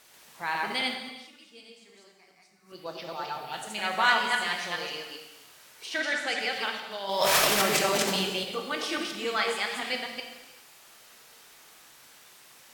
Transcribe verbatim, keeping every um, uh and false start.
crap. And then you should begin to really connect with what your body wants. I mean, our bodies naturally, sugar's like the chemical, you know, dopamine, but once you realize, yeah,